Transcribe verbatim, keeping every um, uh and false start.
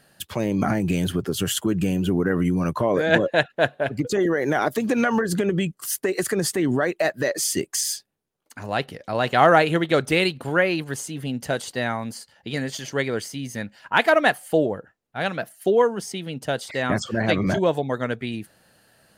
playing mind games with us or squid games or whatever you want to call it. But I can tell you right now, I think the number is going to be stay. It's going to stay right at that six. I like it. I like it. All right, here we go. Danny Gray receiving touchdowns. Again, it's just regular season. I got him at four. I got him at four receiving touchdowns. That's what I have. I think two at. of them are going to be